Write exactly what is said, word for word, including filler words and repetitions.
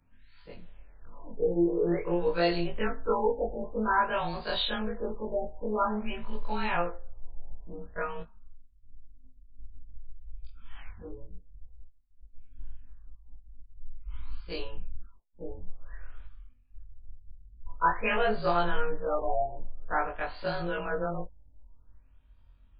Sim. O, o, o velhinho tentou se aproximar da onça, achando que ele pudesse pular um vínculo com ela. Então. Sim. Sim. Aquela zona onde ela estava caçando era uma zona